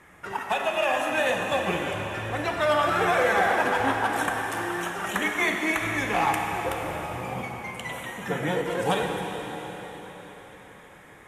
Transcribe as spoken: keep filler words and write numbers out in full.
한젓가락 하시네 한번 버리네. 한젓가락 하시네. 이게 비행입니다. 살이